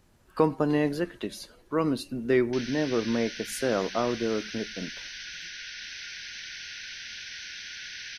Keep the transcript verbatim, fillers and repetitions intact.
Company executives promised they would never make or sell audio equipment.